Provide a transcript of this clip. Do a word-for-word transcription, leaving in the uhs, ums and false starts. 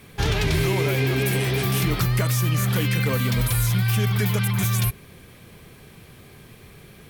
脳内において記憶学習に深い関わりを持つ神経伝達物質